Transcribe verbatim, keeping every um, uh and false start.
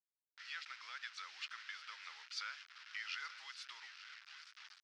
нежно гладит за ушком бездомного пса и жертвует сто рублей.